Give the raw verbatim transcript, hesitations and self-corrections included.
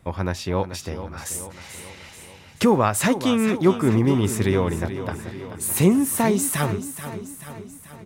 お話をしています。今日は最近よく耳にするようになった繊細さん、